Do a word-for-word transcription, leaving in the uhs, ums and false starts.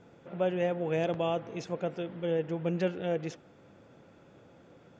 जो है वो गैर आबाद इस वक्त जो बंजर जिस